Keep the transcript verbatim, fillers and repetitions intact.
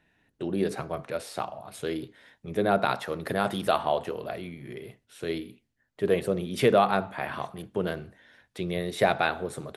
独立的场馆比较少啊，所以你真的要打球，你可能要提早好久来预约，所以就等于说你一切都要安排好，你不能今天下班或什么